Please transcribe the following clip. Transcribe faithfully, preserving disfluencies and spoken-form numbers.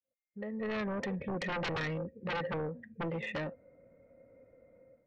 Then there are not included in the line, there is a militia.